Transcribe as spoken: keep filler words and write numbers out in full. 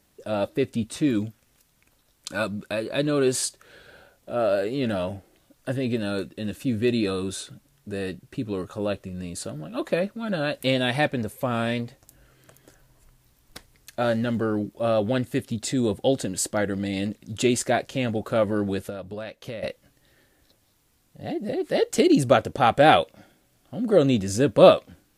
uh, fifty-two, uh, I, I noticed, uh, you know, I think in a in a few videos that people are collecting these. So I'm like, okay, why not? And I happened to find uh, number uh, one fifty-two of Ultimate Spider-Man, J. Scott Campbell cover with a Black Cat. That, that, that titty's about to pop out. Homegirl need to zip up.